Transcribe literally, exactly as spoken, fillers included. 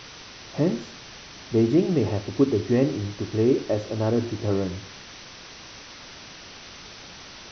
Hence, Beijing may have to put the yuan into play as another deterrent.